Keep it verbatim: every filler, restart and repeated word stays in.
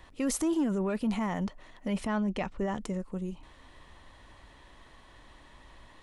He was thinking of the work in hand, and he found the gap without difficulty.